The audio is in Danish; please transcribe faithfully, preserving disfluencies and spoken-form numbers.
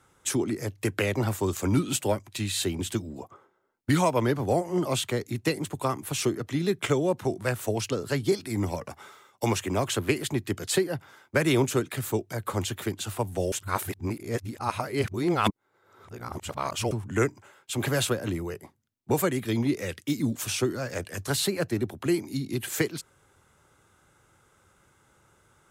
naturligt, at debatten har fået fornyet strøm de seneste uger. Vi hopper med på vognen og skal i dagens program forsøge at blive lidt klogere på, hvad forslaget reelt indeholder, og måske nok så væsentligt debattere, hvad det eventuelt kan få af konsekvenser for vores løn, som kan være svært at leve af. Hvorfor er det ikke rimeligt, at E U forsøger at adressere dette problem i et fælles